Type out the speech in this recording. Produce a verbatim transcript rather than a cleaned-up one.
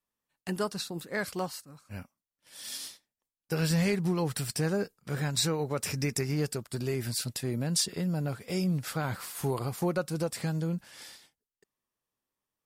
En dat is soms erg lastig. Ja. Er is een heleboel over te vertellen. We gaan zo ook wat gedetailleerd op de levens van twee mensen in. Maar nog één vraag voor, voordat we dat gaan doen.